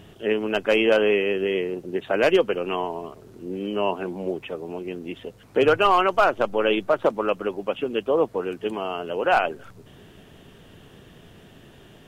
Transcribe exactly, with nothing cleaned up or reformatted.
eh, una caída de, de, de salario, pero no no es mucha, como quien dice. Pero no, no pasa por ahí, pasa por la preocupación de todos por el tema laboral.